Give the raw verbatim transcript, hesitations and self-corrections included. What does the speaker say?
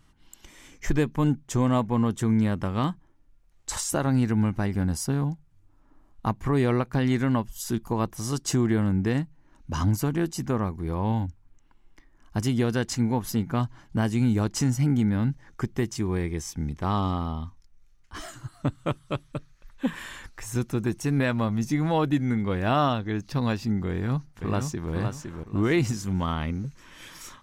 휴대폰 전화번호 정리하다가 첫사랑 이름을 발견했어요. 앞으로 연락할 일은 없을 것 같아서 지우려는데 망설여지더라고요. 아직 여자친구 없으니까 나중에 여친 생기면 그때 지워야겠습니다. 그래서 도대체 내 마음이 지금 어디 있는 거야? 그래서 청하신 거예요. 플라시버예요. Where is mine?